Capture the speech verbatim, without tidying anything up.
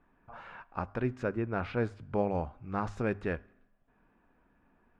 a tridsaťjeden celá šesť bolo na svete.